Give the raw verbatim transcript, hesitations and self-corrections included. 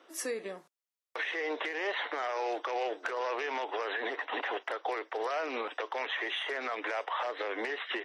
целью. Вообще интересно, у кого в голове мог возникнуть вот такой план в таком священном для абхазов месте